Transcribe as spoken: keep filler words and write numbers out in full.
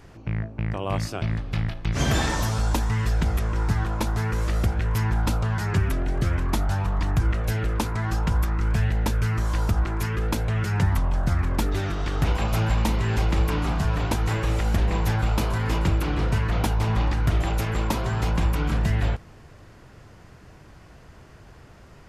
Tá lá saindo.